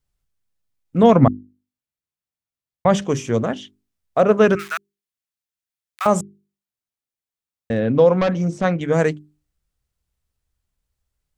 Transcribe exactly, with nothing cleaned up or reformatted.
Normal yavaş koşuyorlar. Aralarında az e, normal insan gibi hareket